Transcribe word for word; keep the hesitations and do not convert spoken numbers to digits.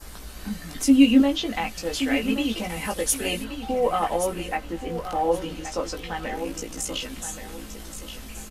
So you, you mentioned actors, right? Maybe you can help explain who are all these actors involved in these sorts of climate-related decisions?